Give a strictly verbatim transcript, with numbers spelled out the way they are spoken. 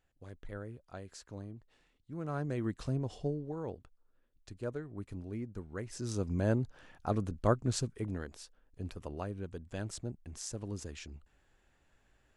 "Why, Perry," I exclaimed, "you and I may reclaim a whole world. Together we can lead the races of men out of the darkness of ignorance into the light of advancement and civilization."